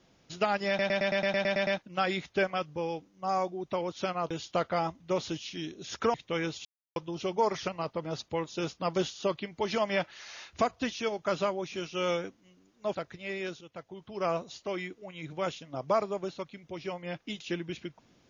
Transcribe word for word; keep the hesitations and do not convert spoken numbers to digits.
zdanie na ich temat, bo na ogół ta ocena jest taka dosyć skromna, to jest dużo gorsze, natomiast w Polsce jest na wysokim poziomie. Faktycznie okazało się, że no tak nie jest, że ta kultura stoi u nich właśnie na bardzo wysokim poziomie i chcielibyśmy